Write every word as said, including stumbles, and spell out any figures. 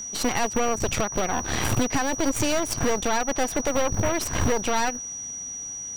as well as a truck rental. You come up and see us, you'll drive with us with the road course, you'll drive